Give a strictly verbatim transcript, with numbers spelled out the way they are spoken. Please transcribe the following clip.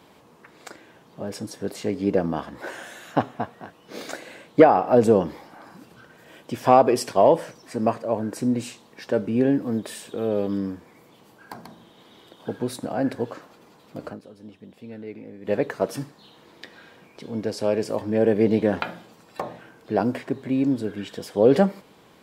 Weil sonst wird es ja jeder machen. Ja, also die Farbe ist drauf. Sie macht auch einen ziemlich stabilen und ähm, robusten Eindruck. Man kann es also nicht mit den Fingernägeln wieder wegkratzen. Die Unterseite ist auch mehr oder weniger blank geblieben, so wie ich das wollte.